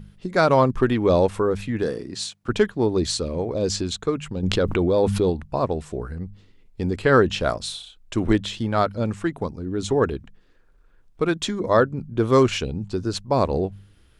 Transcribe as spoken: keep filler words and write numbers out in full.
He got on pretty well for a few days, particularly so as his coachman kept a well-filled bottle for him in the carriage house, to which he not unfrequently resorted. But a too ardent devotion to this bottle